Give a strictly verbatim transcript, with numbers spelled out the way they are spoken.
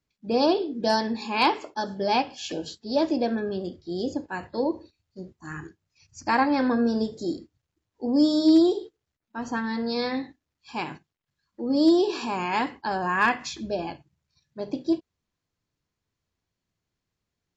They don't have a black shoes. Dia tidak memiliki sepatu hitam. Sekarang yang memiliki. We, pasangannya have. We have a large bed. Berarti kita